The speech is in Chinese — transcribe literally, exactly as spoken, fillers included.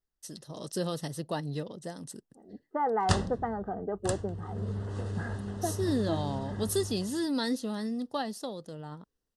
指头，最后才是冠佑这样子。再来这三个可能就不会进排名。是哦，我自己是蛮喜欢怪兽的啦。